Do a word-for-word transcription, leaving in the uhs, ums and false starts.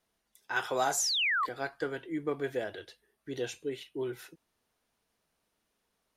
Ach was, Charakter wird überbewertet, widerspricht Ulf.